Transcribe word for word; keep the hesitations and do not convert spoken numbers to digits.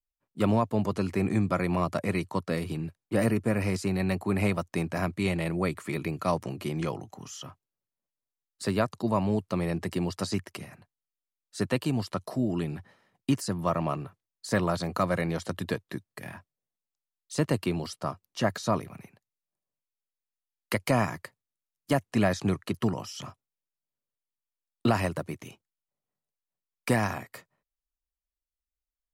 ja mua pompoteltiin ympäri maata eri koteihin ja eri perheisiin ennen kuin heivattiin tähän pieneen Wakefieldin kaupunkiin joulukuussa. Se jatkuva muuttaminen teki musta sitkeän. Se teki musta coolin, itsevarman, sellaisen kaverin, josta tytöt tykkää. Se teki musta Jack Sullivanin. Käkääk, jättiläisnyrkki tulossa. Läheltä piti. Kääk.